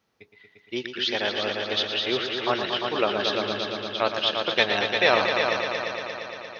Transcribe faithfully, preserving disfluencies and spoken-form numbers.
Liiklusjärelevalve keskuse juht Hannes Kullamäe sõnul saadakse põgenejad peale.